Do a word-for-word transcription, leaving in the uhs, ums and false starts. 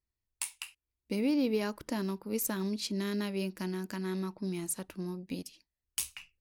Bibiri byakutaano ku bisaamu kinaana byenkanankana amakumi asatu mu bbiri.